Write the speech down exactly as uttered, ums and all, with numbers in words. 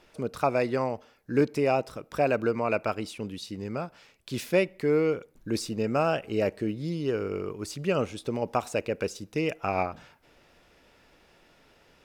travaillant le théâtre préalablement à l'apparition du cinéma, qui fait que le cinéma est accueilli euh, aussi bien, justement par sa capacité à